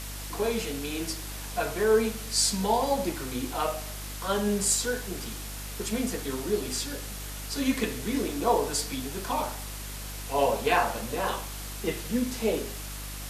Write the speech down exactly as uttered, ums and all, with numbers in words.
equation means a very small degree of uncertainty, which means that you're really certain. So you could really know the speed of the car. Oh yeah, but now, if you take